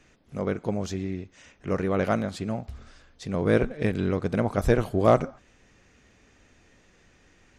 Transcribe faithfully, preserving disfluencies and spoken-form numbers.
No ver como si los rivales ganan, sino, sino ver eh, lo que tenemos que hacer, jugar.